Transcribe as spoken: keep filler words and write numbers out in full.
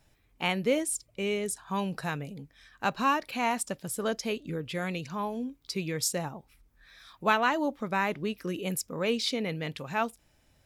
And this is Homecoming, a podcast to facilitate your journey home to yourself. While I will provide weekly inspiration and mental health,